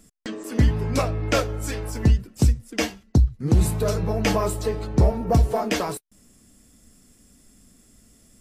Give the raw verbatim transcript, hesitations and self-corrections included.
Mister Bombastic, bomba fantastic.